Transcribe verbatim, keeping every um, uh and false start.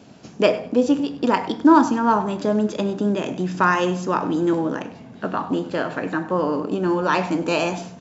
that basically like ignore a single law of nature means anything that defies what we know like about nature for example you know life and death